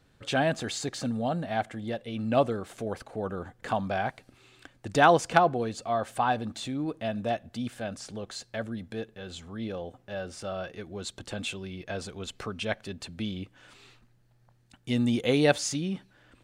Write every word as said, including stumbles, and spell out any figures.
Giants are six and one after yet another fourth quarter comeback. The Dallas Cowboys are five and two, and that defense looks every bit as real as uh, it was potentially as it was projected to be. In the A F C,